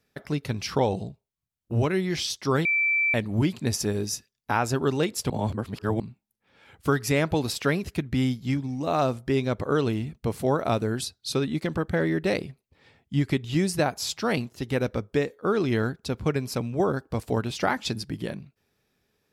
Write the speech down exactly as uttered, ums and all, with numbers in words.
directly control? What are your strengths and weaknesses as it relates to? For example, the strength could be you love being up early before others so that you can prepare your day. You could use that strength to get up a bit earlier to put in some work before distractions begin.